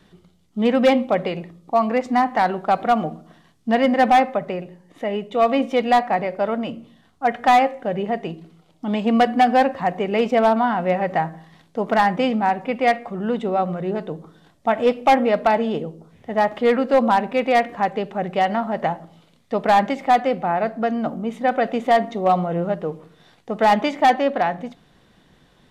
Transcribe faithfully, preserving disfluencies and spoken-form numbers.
નીરુબેન પટેલ, કોંગ્રેસના તાલુકા પ્રમુખ નરેન્દ્રભાઈ પટેલ સહિત ચોવીસ જેટલા કાર્યકરોની અટકાયત કરી હતી અને હિંમતનગર ખાતે લઈ જવામાં આવ્યા હતા. તો પ્રાંતિજ માર્કેટયાર્ડ ખુલ્લું જોવા મળ્યું હતું, પણ એક પણ વેપારીઓ તથા ખેડૂતો માર્કેટયાર્ડ ખાતે ફરક્યા ન હતા. તો પ્રાંતિજ ખાતે ભારત બંધનો મિશ્ર પ્રતિસાદ જોવા મળ્યો હતો. તો પ્રાંતિજ ખાતે પ્રાંતિજ